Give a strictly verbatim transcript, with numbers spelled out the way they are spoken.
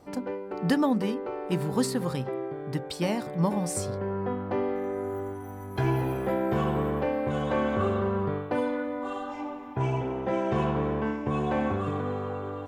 Demandez et vous recevrez, de Pierre Morancy.